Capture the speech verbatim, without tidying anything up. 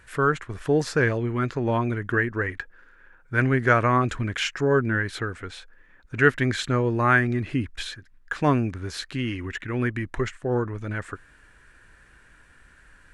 First, with full sail, we went along at a great rate. Then we got on to an extraordinary surface, the drifting snow lying in heaps. It clung to the ski, which could only be pushed forward with an effort.